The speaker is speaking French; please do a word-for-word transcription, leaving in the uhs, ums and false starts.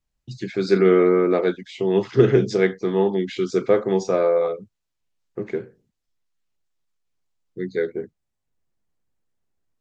qui faisait le, la réduction directement, donc je sais pas comment ça. Ok, ok, ok.